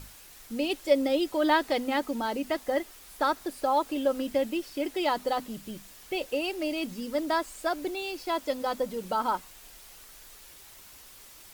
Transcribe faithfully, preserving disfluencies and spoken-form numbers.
में चेन्नई कोला कन्याकुमारी तक्कर सत्त सौ किलोमीटर दी शिड़क यात्रा कीती ते एह् मेरे जीवन दा सभनें शा चंगा तजुर्बा हा।